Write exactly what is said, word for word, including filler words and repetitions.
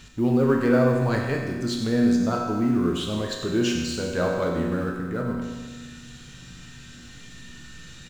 You will never get out of my head that this man is not the leader of some expedition sent out by the American government.